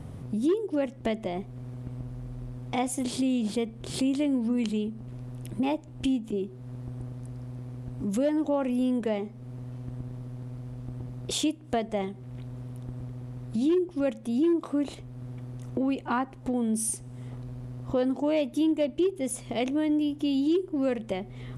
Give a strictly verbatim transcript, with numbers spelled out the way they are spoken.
Yingwert bada. As li jet liling wuli. Met pidi. Wen gor yinga. Shit bada. Yingwert yingul. Ui at puns. Wen goe dinga bides. Elmanigi yingwerde.